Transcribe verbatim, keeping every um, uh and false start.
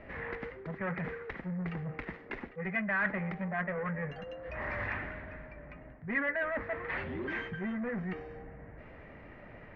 okay okay എടുക്കണ്ട ആട്ടെ എടുക്കണ്ട ആട്ടെ ഓണ്ടി ബി വേണ്ട